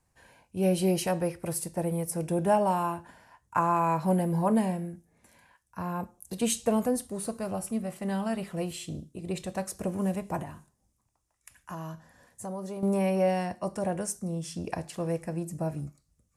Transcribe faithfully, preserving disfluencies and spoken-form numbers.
Ježiš, abych prostě tady něco dodala a honem honem. A totiž tenhle ten způsob je vlastně ve finále rychlejší, i když to tak zprvu nevypadá. A samozřejmě je o to radostnější a člověka víc baví.